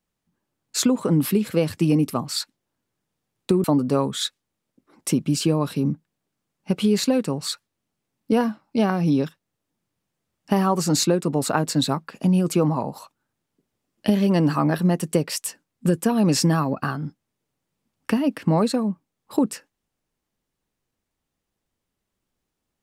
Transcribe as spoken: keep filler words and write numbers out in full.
Sloeg een vlieg weg die er niet was. Doe van de doos. Typisch Joachim. Heb je je sleutels? Ja, ja, hier. Hij haalde zijn sleutelbos uit zijn zak en hield die omhoog. Er hing een hanger met de tekst The time is now aan. Kijk, mooi zo. Goed.